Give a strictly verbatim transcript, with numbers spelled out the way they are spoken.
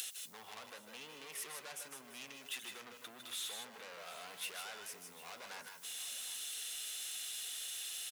Não roda nem, nem se rodasse no mínimo, te ligando tudo, sombra, anti-aliasing, não roda nada.